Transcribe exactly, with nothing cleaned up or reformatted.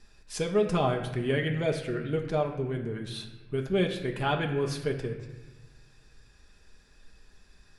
Several times the young investor looked out of the windows with which the cabin was fitted.